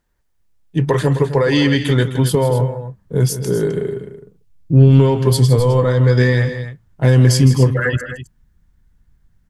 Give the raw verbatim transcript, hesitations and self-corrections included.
Y por ejemplo, por ahí vi que le puso este un nuevo procesador A M D A M cinco Ryzen.